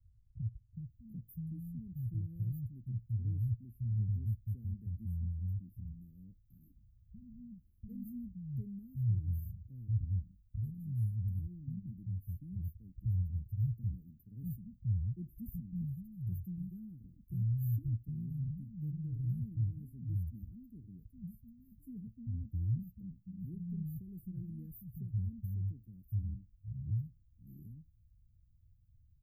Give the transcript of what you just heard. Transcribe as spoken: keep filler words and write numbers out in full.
Kissen und schläft mit dem tröstlichen Bewusstsein der wissenschaftlichen Nähe ein. Wenn Sie den Nachlass ordnen, werden Sie staunen über die Vielfältigkeit deiner Interessen und wissen nicht, dass du Jahre, jahrzehntelang die Bände reihenweise nicht mehr angerührt hast. Sie hatten nur dagestanden, wirkungsvolles Relief für Heimfotografien oder mehr.